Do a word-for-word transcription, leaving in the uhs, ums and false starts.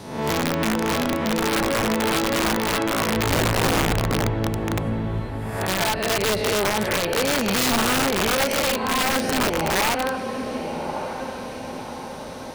Is the